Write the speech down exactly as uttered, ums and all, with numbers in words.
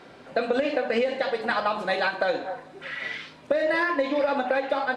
tầm beli tầm thể hiện cho Việt Nam đom này làm từ bên na này du ra mình đây cho